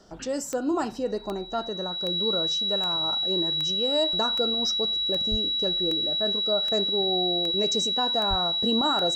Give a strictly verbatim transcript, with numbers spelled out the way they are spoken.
Să nu mai fie deconectate de la căldură și de la energie dacă nu își pot plăti cheltuielile. Pentru că pentru necesitatea primară